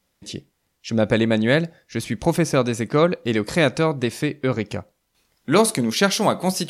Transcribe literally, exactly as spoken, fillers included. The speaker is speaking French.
Je m'appelle Emmanuel, je suis professeur des écoles et le créateur d'Effet Eureka. Lorsque nous cherchons à constituer